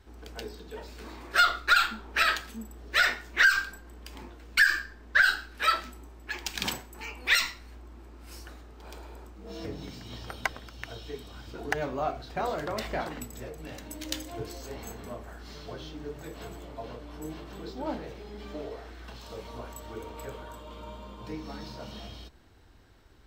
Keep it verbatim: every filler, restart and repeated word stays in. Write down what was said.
I suggest this. We have a lot to tell her, don't you? Dead men, the same lover. Was she the victim of a cruel twist of fate, or the Black Widow killer? Dateline Sunday.